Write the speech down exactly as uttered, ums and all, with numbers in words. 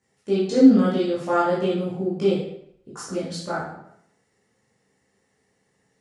"They didn't murder your father, they know who did," exclaimed Sprout.